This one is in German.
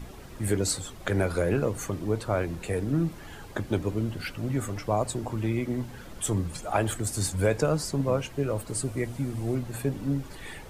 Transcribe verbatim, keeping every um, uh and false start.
Wie wir das generell auch von Urteilen kennen. Es gibt eine berühmte Studie von Schwarz und Kollegen zum Einfluss des Wetters zum Beispiel auf das subjektive Wohlbefinden.